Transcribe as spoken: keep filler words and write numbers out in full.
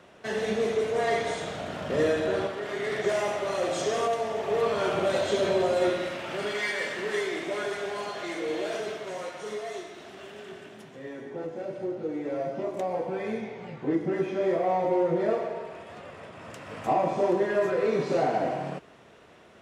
With the uh, football team, we appreciate all their help. Also here on the east side,